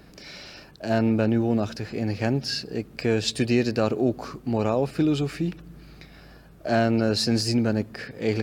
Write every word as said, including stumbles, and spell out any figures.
En ben nu woonachtig in Gent. Ik uh, studeerde daar ook moraalfilosofie. En uh, sindsdien ben ik eigenlijk